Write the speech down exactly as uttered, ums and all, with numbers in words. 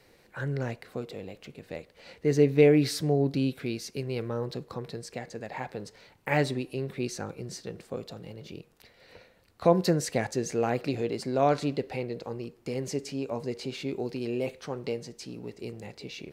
Unlike photoelectric effect, there's a very small decrease in the amount of Compton scatter that happens as we increase our incident photon energy. Compton scatter's likelihood is largely dependent on the density of the tissue or the electron density within that tissue.